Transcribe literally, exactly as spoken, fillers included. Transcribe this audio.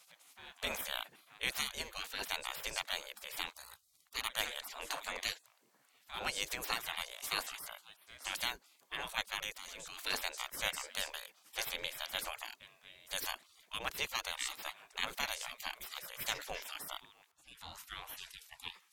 并且与在英国发现的新的变异体相比，它的变异程度更大。我们已经发现了以下趋势：首先，我们会隔离在英国发现的确诊病例及其密切接触者；其次，我们计划对来自南非的游客采取监控措施。